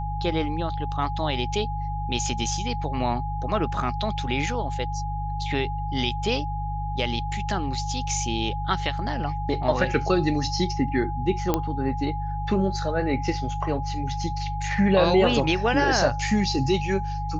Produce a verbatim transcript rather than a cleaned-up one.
quel est le mieux entre le printemps et l'été, mais c'est décidé pour moi. Hein. Pour moi, le printemps, tous les jours, en fait. Parce que l'été, il y a les putains de moustiques, c'est infernal. Hein, mais en, en fait, le problème des moustiques, c'est que dès que c'est le retour de l'été, tout le monde se ramène avec son spray anti-moustique qui pue la oh merde. Oui, mais voilà. Ça pue, c'est dégueu. Tout